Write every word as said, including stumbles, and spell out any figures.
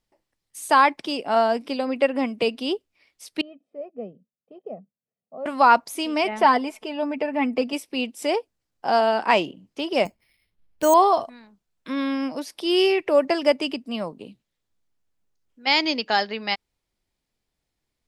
साठ की अ, किलोमीटर घंटे की स्पीड से गई, ठीक है, और वापसी ठीक में है। चालीस किलोमीटर घंटे की स्पीड से अ, आई, ठीक है, तो हम्म। उम, उसकी टोटल गति कितनी होगी? मैं नहीं निकाल रही मैं।